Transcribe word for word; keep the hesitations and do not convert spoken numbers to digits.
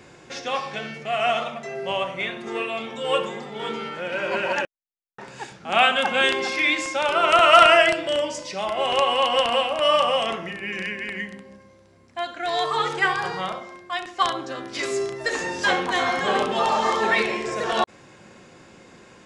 Stockenfirm, wohin du long go du and then she sang most charming. Uh, Gloria, uh-huh. I'm fond of you.